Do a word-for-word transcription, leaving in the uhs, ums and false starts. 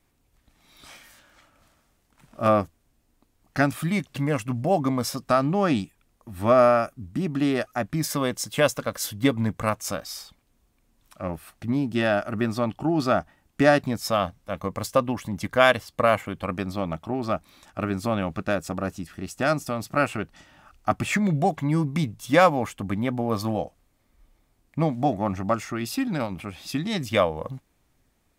Конфликт между Богом и сатаной в Библии описывается часто как судебный процесс. В книге Робинзон Крузо «Пятница», такой простодушный дикарь спрашивает Робинзона Крузо, Робинзон его пытается обратить в христианство, он спрашивает: а почему Бог не убит дьявола, чтобы не было зло? Ну, Бог, он же большой и сильный, он же сильнее дьявола.